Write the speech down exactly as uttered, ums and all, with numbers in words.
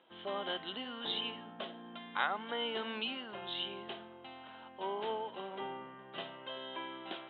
thought I'd lose you, I may amuse you. Oh, oh.